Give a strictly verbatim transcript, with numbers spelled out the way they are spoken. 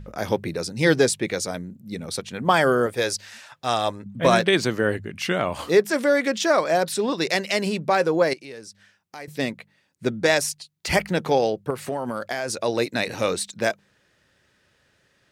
I hope he doesn't hear this because I'm, you know, such an admirer of his. Um, but and it is a very good show. It's a very good show. Absolutely. And and he, by the way, is, I think, the best technical performer as a late night host that